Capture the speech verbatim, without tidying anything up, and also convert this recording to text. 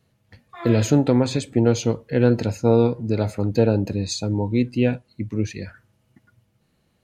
El asunto más espinoso era el trazado de la frontera entre Samogitia y Prusia.